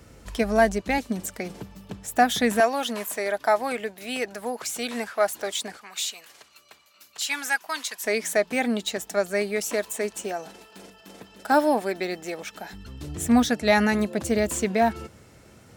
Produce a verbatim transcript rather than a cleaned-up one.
к Евладе Пятницкой, ставшей заложницей роковой любви двух сильных восточных мужчин. Чем закончится их соперничество за ее сердце и тело? Кого выберет девушка? Сможет ли она не потерять себя?